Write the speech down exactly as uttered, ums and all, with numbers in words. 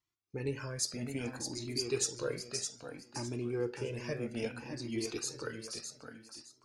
Many high-speed many vehicles high use disc brakes, disc brakes, and many European heavy vehicles use disc brakes.